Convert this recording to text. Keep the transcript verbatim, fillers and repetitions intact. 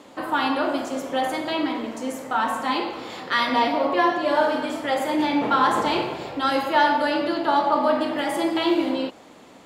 Find out which is present time and which is past time, and I hope you are clear with this present and past time. Now if you are going to talk about the present time, you need